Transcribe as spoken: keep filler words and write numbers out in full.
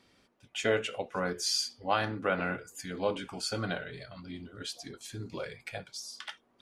The church operates Weinbrenner Theological Seminary on the University of Findlay campus.